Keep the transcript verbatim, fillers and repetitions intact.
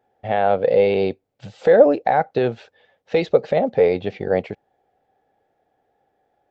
have a fairly active Facebook fan page if you're interested.